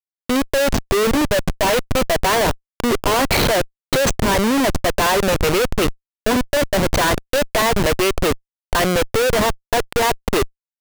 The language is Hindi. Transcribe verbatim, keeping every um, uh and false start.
डेली वेबसाइट ने बताया कि आठ शव जो स्थानीय अस्पताल में मिले थे उन पर पहचान के टैग लगे थे, अन्य तेरह अज्ञात थे।